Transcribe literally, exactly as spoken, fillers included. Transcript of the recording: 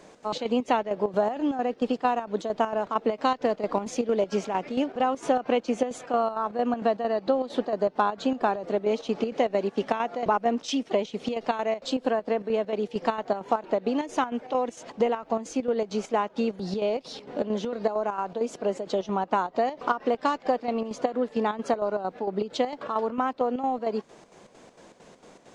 Ședința de guvern, rectificarea bugetară a plecat către Consiliul Legislativ. Vreau să precizez că avem în vedere două sute de pagini care trebuie citite, verificate. Avem cifre și fiecare cifră trebuie verificată foarte bine. S-a întors de la Consiliul Legislativ ieri, în jur de ora douăsprezece și jumătate. A plecat către Ministerul Finanțelor Publice. A urmat o nouă verificare